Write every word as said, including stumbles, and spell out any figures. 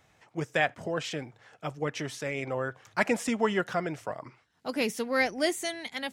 with that portion of what you're saying, or I can see where you're coming from. Okay, so we're at listen and